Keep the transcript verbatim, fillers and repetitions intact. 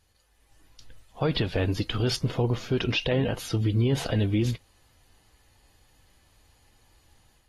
Heute werden sie Touristen vorgeführt und stellen als Souvenirs eine wesentliche